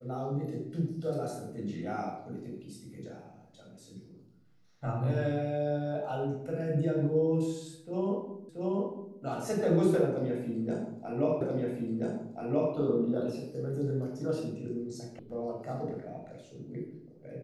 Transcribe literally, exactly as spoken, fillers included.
l'audit e tutta la strategia con le tempistiche già, già messe giù. Ah, eh, al tre di agosto, no, al sette agosto è nata mia figlia, all'otto mia figlia, all'otto lì alle sette e mezza del mattino a sentire un sacco al capo perché aveva perso lui.